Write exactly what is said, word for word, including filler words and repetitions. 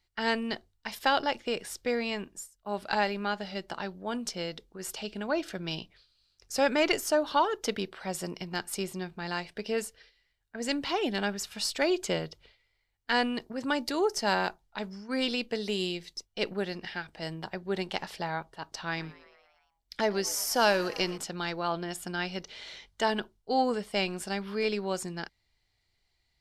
And I felt like the experience of early motherhood that I wanted was taken away from me. So it made it so hard to be present in that season of my life because I was in pain and I was frustrated. And with my daughter, I really believed it wouldn't happen, that I wouldn't get a flare up that time. I was so into my wellness and I had done all the things and I really was in that